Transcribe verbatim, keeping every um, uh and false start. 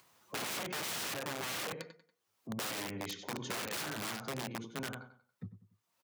Horiek izango dira beren diskurtsoetan nahasten dituztenak.